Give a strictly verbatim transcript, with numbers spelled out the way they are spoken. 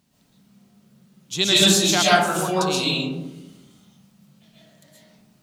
Genesis, Genesis chapter fourteen.